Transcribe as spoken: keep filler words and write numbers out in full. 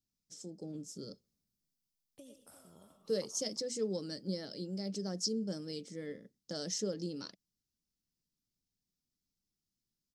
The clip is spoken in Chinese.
付工资。贝壳。对，现就是我们你应该知道金本位制的设立嘛。